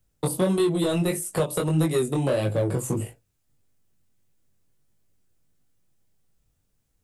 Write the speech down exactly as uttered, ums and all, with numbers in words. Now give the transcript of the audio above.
Osman Bey, bu Yandex kapsamında gezdim bayağı kanka, full.